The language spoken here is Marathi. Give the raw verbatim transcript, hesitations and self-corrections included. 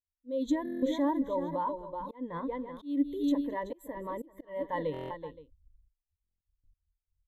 मेजर तुषार गौबा यांना कीर्ती चक्राने सन्मानित करण्यात आले.